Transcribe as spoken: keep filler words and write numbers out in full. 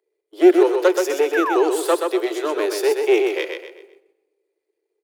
یہ روہتک ضلع کے دو سب ڈویژنوں میں سے ایک ہے۔